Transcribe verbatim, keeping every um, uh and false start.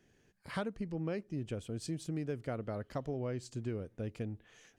How do people make the adjustment? It seems to me they've got about a couple of ways to do it. They can